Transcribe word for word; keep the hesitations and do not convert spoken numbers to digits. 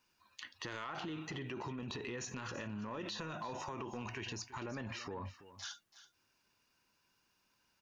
Der Rat legte die Dokumente erst nach erneuter Aufforderung durch das Parlament vor.